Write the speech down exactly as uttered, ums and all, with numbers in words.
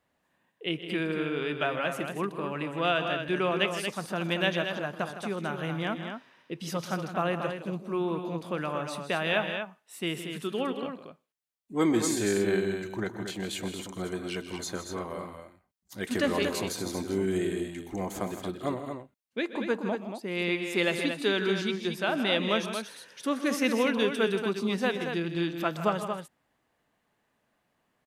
Et que, et bah voilà, c'est drôle, quoi. On les voit, t'as deux Lower Decks qui sont en train de faire le ménage après la torture d'un Rémien, et puis ils sont en train de parler de leur complot contre leur supérieur. C'est, c'est plutôt drôle, quoi. Ouais, mais c'est du coup la continuation de ce qu'on avait déjà commencé à voir euh, avec les Lower Decks en saison deux, et du coup en fin d'épisode un, non? Oui, complètement. C'est, c'est la suite logique de ça, mais moi je, je trouve que c'est drôle de, tu vois, de continuer ça, de, de, de, de, de voir...